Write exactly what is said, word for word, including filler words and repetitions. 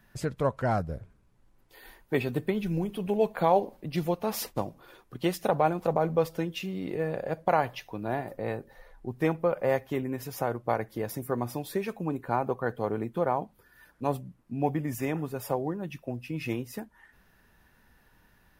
ser trocada? Veja, depende muito do local de votação, porque esse trabalho é um trabalho bastante é, é prático, né? É, o tempo é aquele necessário para que essa informação seja comunicada ao cartório eleitoral, nós mobilizemos essa urna de contingência,